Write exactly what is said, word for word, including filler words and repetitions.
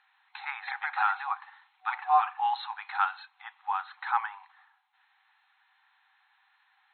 case because, do it. But also because it was coming